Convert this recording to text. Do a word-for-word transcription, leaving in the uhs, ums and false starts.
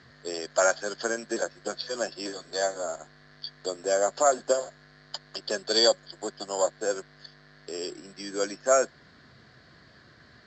eh, para hacer frente a la situación allí donde haga, donde haga falta. Esta entrega, por supuesto, no va a ser eh, individualizada,